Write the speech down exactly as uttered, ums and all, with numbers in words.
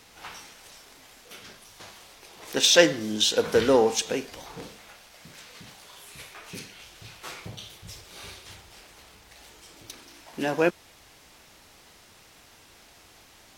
the sins of the Lord's people. You know, when